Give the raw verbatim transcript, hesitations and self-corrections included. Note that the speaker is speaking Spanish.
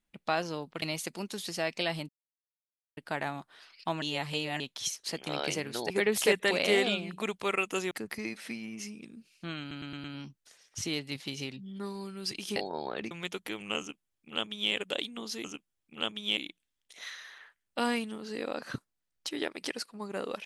¿Qué pasó? Porque en este punto usted sabe que la gente cara a un viaje X. O sea, tiene que Ay, ser no, usted. pero ¿qué Usted tal que el puede. grupo de rotación? Qué qué difícil. Mm, sí, es difícil. No, no sé. Y que no, marica, me toqué una, una mierda y no sé, una mierda. Ay, no sé, baja. Yo ya me quiero es como graduar.